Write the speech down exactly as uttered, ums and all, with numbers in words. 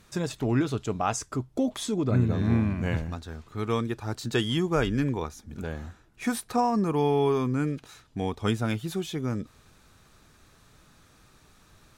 에스엔에스에 올렸었죠. 마스크 꼭 쓰고 다니라고. 음, 네. 맞아요. 그런 게 다 진짜 이유가 있는 것 같습니다. 네. 휴스턴으로는 뭐 더 이상의 희소식은